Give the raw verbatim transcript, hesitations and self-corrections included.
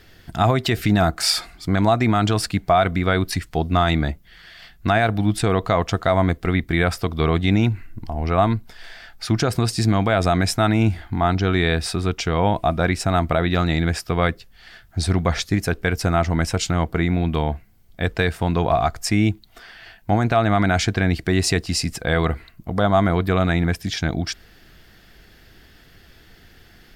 Ahojte Finax, sme mladý manželský pár bývajúci v podnájme. Na jar budúceho roka očakávame prvý prírastok do rodiny, blahoželám. V súčasnosti sme obaja zamestnaní, manžel je es zet č o a darí sa nám pravidelne investovať zhruba štyridsať percent nášho mesačného príjmu do é té ef fondov a akcií. Momentálne máme našetrených päťdesiat tisíc eur. Obaja máme oddelené investičné účty.